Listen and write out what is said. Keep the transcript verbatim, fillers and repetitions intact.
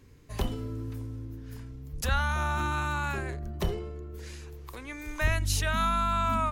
Die when you mention